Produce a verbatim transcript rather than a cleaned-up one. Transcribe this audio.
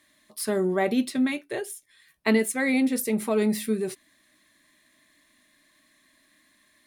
so ready to make this. And it's very interesting following through the